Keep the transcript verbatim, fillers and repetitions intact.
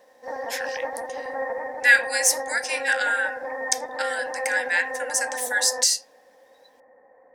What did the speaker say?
Perfect. Now, was working um, on the Guy Maddin film, was that the first